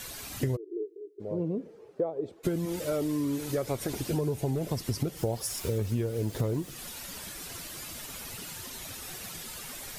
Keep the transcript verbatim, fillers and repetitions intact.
Mhm. Ja, ich bin ähm, ja tatsächlich immer nur von Montags bis Mittwochs äh, hier in Köln.